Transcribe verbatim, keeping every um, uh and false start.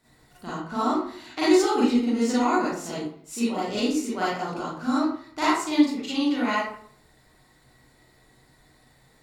dot com. And as always, you can visit our website, C Y A C Y L dot com. That stands for Change Your Act